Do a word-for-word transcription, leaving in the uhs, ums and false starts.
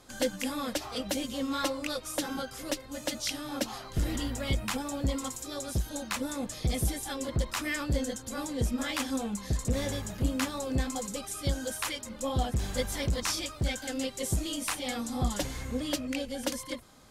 The dawn, they digging my looks, I'm a crook with the charm. Pretty red bone and my flow is full blown. And since I'm with the crown, then the throne is my home. Let it be known, I'm a vixen with sick bars. The type of chick that can make the sneeze sound hard. Leave niggas with stiff